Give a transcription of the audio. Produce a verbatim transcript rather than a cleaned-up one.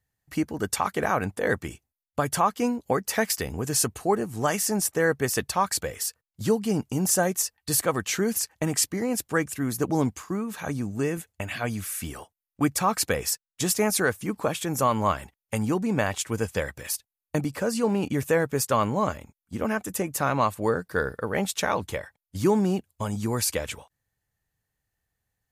people to talk it out in therapy. By talking or texting with a supportive, licensed therapist at Talkspace, you'll gain insights, discover truths, and experience breakthroughs that will improve how you live and how you feel. With Talkspace, just answer a few questions online, and you'll be matched with a therapist. And because you'll meet your therapist online, you don't have to take time off work or arrange childcare. You'll meet on your schedule.